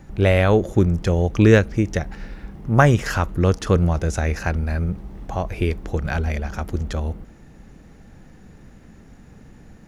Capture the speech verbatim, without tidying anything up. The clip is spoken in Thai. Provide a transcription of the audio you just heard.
แล้วคุณโจ๊กเลือกที่จะไม่ขับรถชนมอเตอร์ไซค์คันนั้นเพราะเหตุผลอะไรล่ะครับคุณโจ๊ก